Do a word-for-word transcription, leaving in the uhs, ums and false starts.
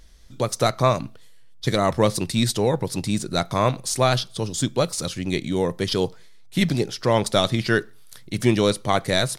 suplex dot com. Check out our Pro Wrestling Tees store, pro wrestling tees dot com slash social suplex. That's where you can get your official Keeping It Strong style t-shirt. If you enjoy this podcast,